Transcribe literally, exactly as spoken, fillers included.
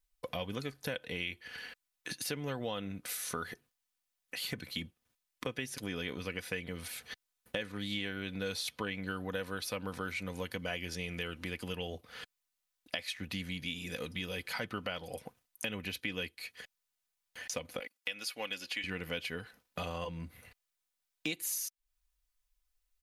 uh, we looked at a similar one for Hibiki, but basically like it was like a thing of every year in the spring or whatever summer version of like a magazine, there would be like a little extra D V D that would be like Hyper Battle, and it would just be like something. And this one is a choose your own adventure. Um, it's